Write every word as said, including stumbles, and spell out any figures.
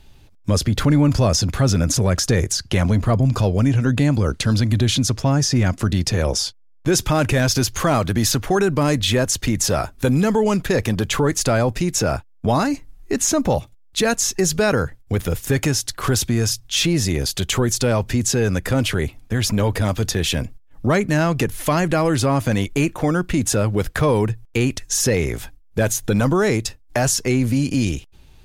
Must be twenty-one plus and present in select states. Gambling problem? Call one eight hundred gambler. Terms and conditions apply. See app for details. This podcast is proud to be supported by Jets Pizza, the number one pick in Detroit-style pizza. Why? It's simple. Jets is better. With the thickest, crispiest, cheesiest Detroit-style pizza in the country, there's no competition. Right now, get five dollars off any eight-corner pizza with code eight save. That's the number eight, S A V E.